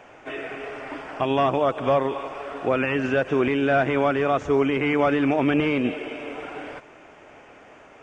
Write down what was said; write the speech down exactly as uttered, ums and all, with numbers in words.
الله أكبر. والعزة لله ولرسوله وللمؤمنين.